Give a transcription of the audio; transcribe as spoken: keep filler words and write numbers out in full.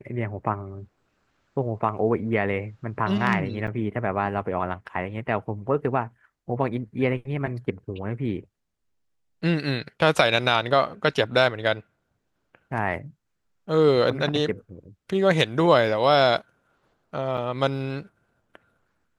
ไอเนี่ยหูฟังพวกหูฟังโอเวอร์เอียร์เลยมันพัอืงง่ายอะไรอย่างเงี้ยมนะพี่ถ้าแบบว่าเราไปออกกำลังกายอะไรเงี้ยแต่ผมก็รู้สึกว่าหูฟังอินเอียร์อะไรเงี้ยมันเจ็บหูนะพี่อืมอืมถ้าใส่นานๆก็ก็เจ็บได้เหมือนกันใช่เอออัค่อนนอันนี้ข้างเจ็บหูพี่ก็เห็นด้วยแต่ว่าเออมัน